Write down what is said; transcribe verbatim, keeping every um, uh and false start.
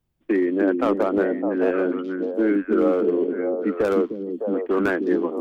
ဒီနဲ့ထောက်ထားတဲ့ဒီကြတော့မပြောနိုင်သေးဘူး